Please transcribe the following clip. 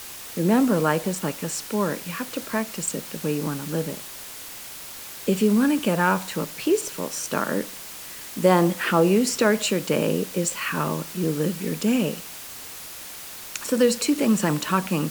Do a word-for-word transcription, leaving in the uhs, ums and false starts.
Remember, life is like a sport. You have to practice it the way you want to live it. If you want to get off to a peaceful start, then how you start your day is how you live your day. So there's two things I'm talking